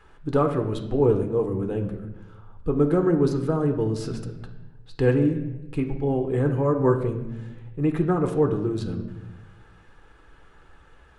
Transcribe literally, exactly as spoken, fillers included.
The doctor was boiling over with anger, but Montgomery was a valuable assistant, steady, capable, and hard-working, and he could not afford to lose him.